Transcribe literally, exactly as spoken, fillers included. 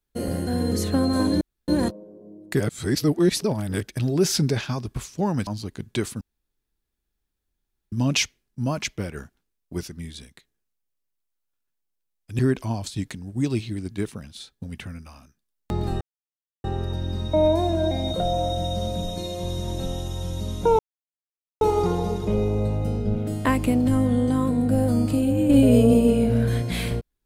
Okay, face the waistline and listen to how the performance sounds like a different, much, much better with the music. And hear it off so you can really hear the difference when we turn it on. I can no longer give.